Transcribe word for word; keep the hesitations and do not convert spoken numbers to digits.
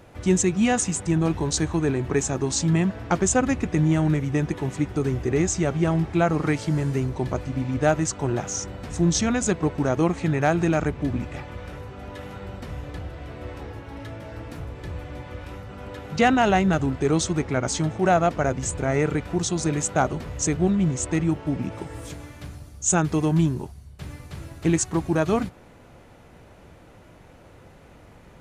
quien seguía asistiendo al consejo de la empresa Docimem, a pesar de que tenía un evidente conflicto de interés y había un claro régimen de incompatibilidades con las funciones de Procurador General de la República. Jan Alain adulteró su declaración jurada para distraer recursos del Estado, según Ministerio Público. Santo Domingo. El exprocurador